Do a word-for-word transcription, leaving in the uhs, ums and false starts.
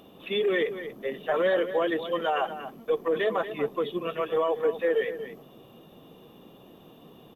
sirve el saber cuáles son la, los problemas y después uno no le va a ofrecer